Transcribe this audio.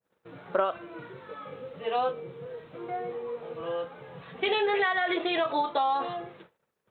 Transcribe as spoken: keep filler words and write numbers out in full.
Pro. Si Rod. Rod. Sino nang lalali si Rakuto?